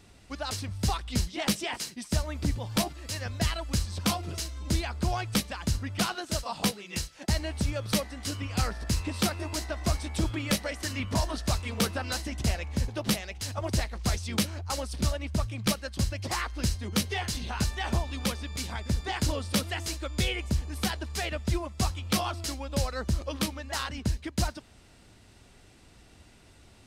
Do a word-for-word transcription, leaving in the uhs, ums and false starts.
with option fuck you, yes, yes. He's selling people hope in a matter which is hopeless. We are going to die, regardless of our holiness. Energy absorbed into the earth, constructed with the function to be erased. And deep all those fucking words, I'm not satanic, don't panic, I won't sacrifice you. I won't spill any fucking blood, that's what the Catholics do. Their jihad, their holy wars and behind their closed doors, their secret meetings decide the fate of you and fucking yours. New an order, Illuminati, comprised of